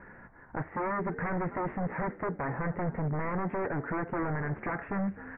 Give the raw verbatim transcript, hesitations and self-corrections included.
A series of conversations hosted by Huntington's manager of curriculum and instruction